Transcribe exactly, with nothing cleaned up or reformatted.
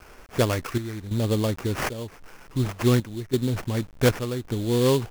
Shall I create another like yourself, whose joint wickedness might desolate the world?